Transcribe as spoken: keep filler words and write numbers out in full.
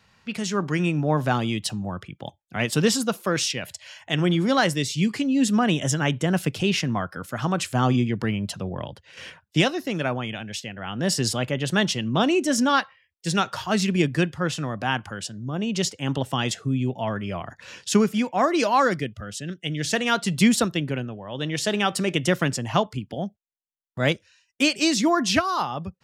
because you're bringing more value to more people. All right. So this is the first shift. And when you realize this, you can use money as an identification marker for how much value you're bringing to the world. The other thing that I want you to understand around this is, like I just mentioned, money does not does not cause you to be a good person or a bad person. Money just amplifies who you already are. So if you already are a good person and you're setting out to do something good in the world and you're setting out to make a difference and help people, right? It is your job